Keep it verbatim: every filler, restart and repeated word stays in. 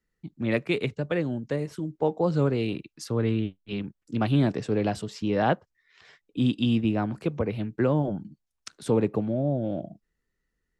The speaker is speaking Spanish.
Mira que esta pregunta es un poco sobre, sobre, eh, imagínate, sobre la sociedad y, y digamos que, por ejemplo, sobre cómo,